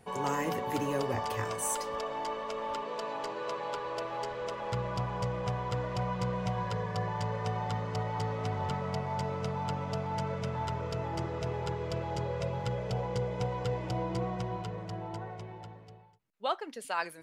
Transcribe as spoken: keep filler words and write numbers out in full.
Live video webcast. Welcome to Sagas and